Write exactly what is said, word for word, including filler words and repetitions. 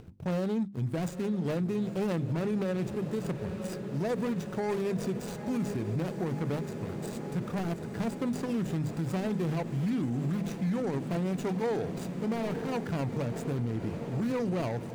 planning, investing, lending, and money management disciplines. Leverage Corient's exclusive network of experts to craft custom solutions designed to help you reach your financial goals, no matter how complex they may be. Real wealth